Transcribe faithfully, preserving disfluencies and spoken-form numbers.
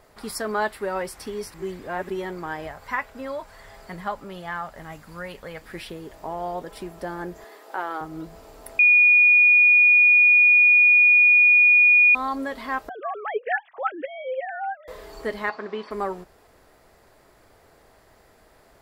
Thank you so much. We always teased we uh, be in my uh, pack mule and help me out, and I greatly appreciate all that you've done. Um, um that happened that happened to be from a